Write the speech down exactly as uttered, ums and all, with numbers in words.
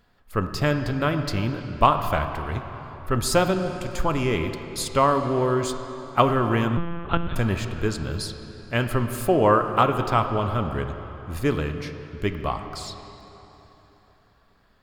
From ten to nineteen, Bot Factory. From seven to twenty-eight, Star Wars, Outer Rim, Unfinished Business. And from four out of the top one hundred, Village, Big Box.